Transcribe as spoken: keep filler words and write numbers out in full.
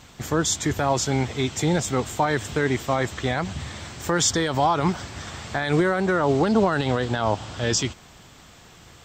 first two thousand eighteen. It's about five thirty-five p m First day of autumn, and we're under a wind warning right now, as you